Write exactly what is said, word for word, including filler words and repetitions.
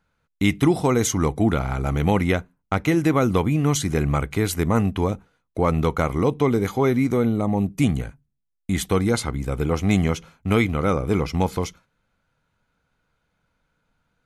y trújole su locura a la memoria aquel de Valdovinos y del marqués de Mantua, cuando Carloto le dejó herido en la Montiña, historia sabida de los niños, no ignorada de los mozos,